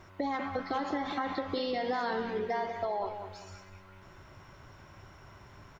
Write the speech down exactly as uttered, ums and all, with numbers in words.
We have forgotten how to be alone in our thoughts.